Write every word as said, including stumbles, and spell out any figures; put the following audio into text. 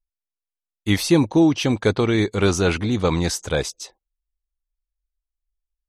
И всем коучам, которые разожгли во мне страсть.